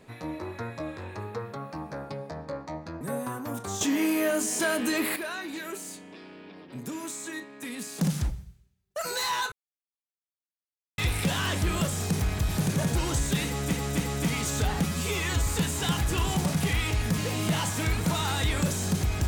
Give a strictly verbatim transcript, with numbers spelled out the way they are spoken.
Не мовчи, я задихаюсь, душитись. Не дихаюсь, душити ти тиша, гірше за думки, я зриваюсь.